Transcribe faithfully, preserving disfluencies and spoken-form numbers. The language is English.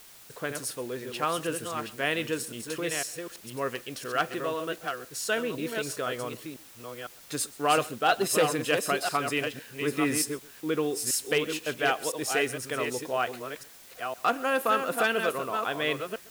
consequences for losing challenges, there's new advantages, new twists, there's more of an interactive element. There's so many new things going on. Just right off the bat this season, Jeff Probst comes in with his little speech about what this season's going to look like. I don't know if I'm a fan of it or not. I mean,